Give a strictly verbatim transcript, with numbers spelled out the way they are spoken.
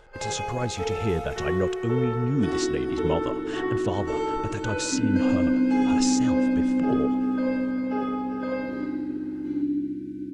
It'll surprise you to hear that I not only knew this lady's mother and father, but that I've seen her herself before.